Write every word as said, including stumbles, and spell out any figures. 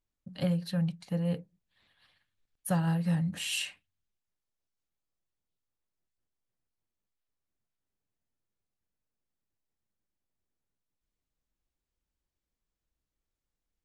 Elektronikleri zarar görmüş.